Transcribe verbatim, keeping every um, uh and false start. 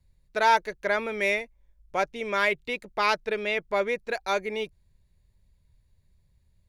यात्राक क्रममे पति माटिक पात्रमे पवित्र अग्नि